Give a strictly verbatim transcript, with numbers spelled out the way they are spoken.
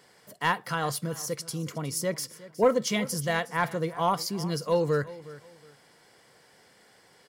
At Kyle Smith sixteen twenty-six, what are the chances that after the offseason is over,